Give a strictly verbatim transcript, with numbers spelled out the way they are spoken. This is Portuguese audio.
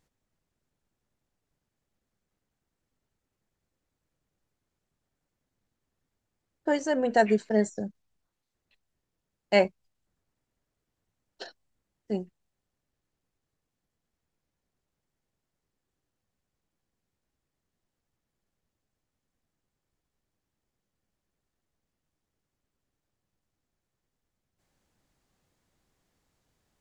Pois é, muita diferença. É, sim.